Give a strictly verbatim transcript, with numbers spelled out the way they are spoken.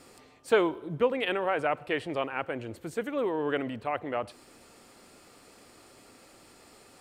So building enterprise applications on App Engine, specifically what we're going to be talking about